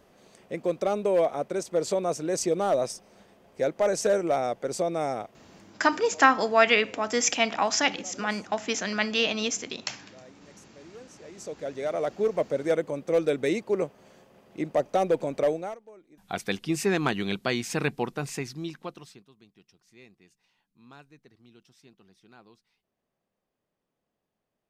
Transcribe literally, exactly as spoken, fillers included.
encontrando a tres personas lesionadas, que al parecer la persona... Company staff avoided reporters camped outside its office on Monday and yesterday. Hizo que al llegar a la curva perdiera el control del vehículo, impactando contra un árbol. Hasta el quince de mayo en el país se reportan seis mil cuatrocientos veintiocho accidentes, más de tres mil ochocientos lesionados